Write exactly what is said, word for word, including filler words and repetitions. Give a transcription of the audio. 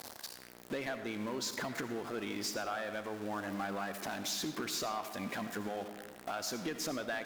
They have the most comfortable hoodies that I have ever worn in my lifetime. Super soft and comfortable. Uh, so get some of that